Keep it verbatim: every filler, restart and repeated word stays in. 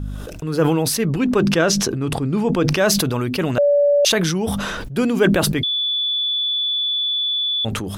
Nous avons lancé Brut Podcast, notre nouveau podcast dans lequel on a chaque jour de nouvelles perspectives. Entour.